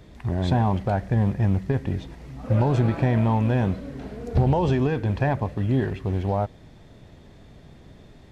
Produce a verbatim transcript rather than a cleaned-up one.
right. sounds back then in the fifties. And Mosey became known then. Well, Mosey lived in Tampa for years with his wife.